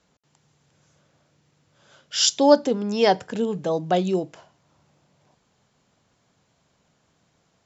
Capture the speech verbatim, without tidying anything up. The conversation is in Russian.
что ты мне открыл долбоеб